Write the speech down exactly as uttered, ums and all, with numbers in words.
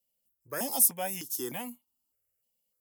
Bayan asubahi kenan.